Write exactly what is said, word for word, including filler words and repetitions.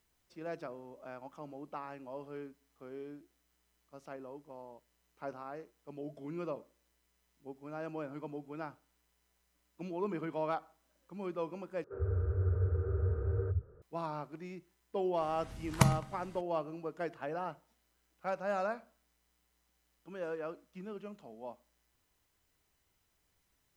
次咧就誒我舅母帶我去佢個細佬個太太個武館嗰度，武館啦，有冇人去過武館啊？咁我都未去過噶，咁去到咁啊，梗係哇嗰啲刀啊、劍啊、關刀啊，咁啊梗係睇啦，睇下睇下咧，咁啊有有見到嗰張圖喎，